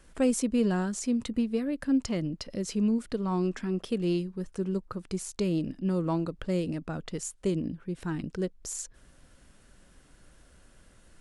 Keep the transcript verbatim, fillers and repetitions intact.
Fray Sibylla seemed to be very content as he moved along tranquilly with the look of disdain no longer playing about his thin, refined lips.